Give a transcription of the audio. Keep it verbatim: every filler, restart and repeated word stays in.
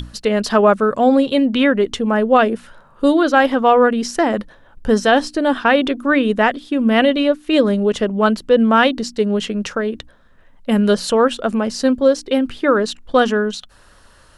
Circumstance, however, only endeared it to my wife, who, as I have already said, possessed in a high degree that humanity of feeling which had once been my distinguishing trait, and the source of my simplest and purest pleasures.